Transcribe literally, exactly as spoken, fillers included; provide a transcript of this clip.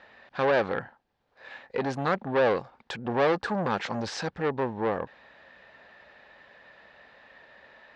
However, it is not well to dwell too much on the separable verb.